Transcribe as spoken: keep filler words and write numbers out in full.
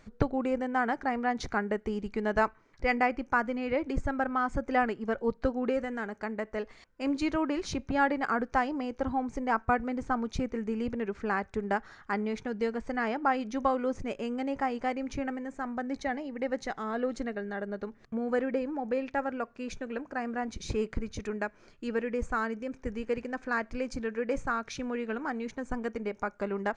ഒത്തുകൂടിയതെന്നാണ് crime branch കണ്ടെത്തിയിരിക്കുന്നത്. രണ്ടായിരത്തി പതിനേഴ് ഡിസംബർ മാസത്തിലാണ് ഇവർ ഒത്തുകൂടിയതെന്നാണ് കണ്ടെത്തൽ. എം ജി റോഡിൽ ഷിപ്പ്യാർഡിന് അടുത്തായി മേത്തർ ഹോംസിന്റെ അപ്പാർട്ട്മെന്റ് സമുച്ചയത്തിൽ ദിലീപിനൊരു ഫ്ളാറ്റുണ്ട്. അന്വേഷണ ഉദ്യോഗസ്ഥനായ ബൈജു പൗലോസിനെ എങ്ങനെ കൈകാര്യം ചെയ്യണമെന്ന് സംബന്ധിച്ചാണ് ഇവിടെ വെച്ച് ആലോചനകൾ നടന്നതും. മൂവരുടെയും മൊബൈൽ ടവർ ലൊക്കേഷനുകളും ക്രൈംബ്രാഞ്ച് ശേഖരിച്ചിട്ടുണ്ട്. ഇവരുടെ സാന്നിധ്യം സ്ഥിരീകരിക്കുന്ന ഫ്ളാറ്റിലെ ചിലരുടെ സാക്ഷിമൊഴികളും അന്വേഷണ സംഘത്തിന്റെ പക്കലുണ്ട്.